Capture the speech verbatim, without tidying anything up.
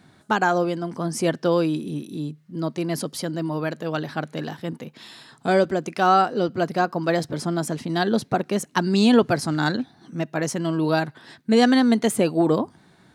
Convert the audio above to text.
parado viendo un concierto y, y, y no tienes opción de moverte o alejarte de la gente. Ahora lo platicaba, lo platicaba con varias personas. Al final los parques, a mí en lo personal, me parecen un lugar medianamente seguro